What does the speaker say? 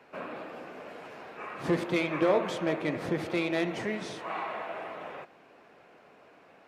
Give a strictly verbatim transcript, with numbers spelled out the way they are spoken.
fifteen dogs making fifteen entries.